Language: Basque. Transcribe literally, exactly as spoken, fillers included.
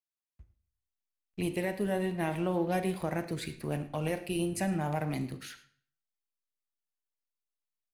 Literaturaren arlo ugari jorratu zituen, olerkigintzan nabarmenduz.